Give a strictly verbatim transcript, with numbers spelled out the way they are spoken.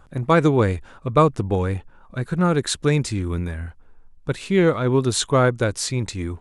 And by the way, about the boy, I could not explain to you in there, but here I will describe that scene to you.